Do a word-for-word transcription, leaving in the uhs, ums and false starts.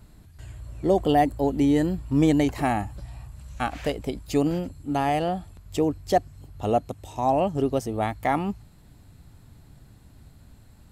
localized audience មានន័យថាអតិថិជនដែលចូលចិត្តផលិតផលឬក៏សេវាកម្ម